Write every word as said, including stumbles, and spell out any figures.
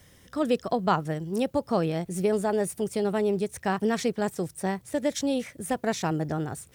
Jakiekolwiek obawy, niepokoje związane z funkcjonowaniem dziecka w naszej placówce, serdecznie ich zapraszamy do nas.